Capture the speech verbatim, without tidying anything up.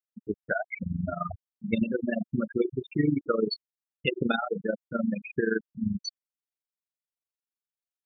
distraction. Uh, again, it doesn't have too much weight history. You can always take them out, adjust them, make sure things